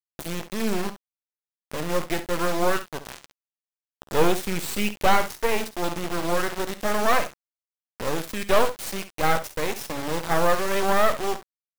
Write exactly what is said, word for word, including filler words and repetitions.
If you do, then you'll get the reward for it. Those who seek God's face will be rewarded with eternal life. Those who don't seek God's face and live however they want will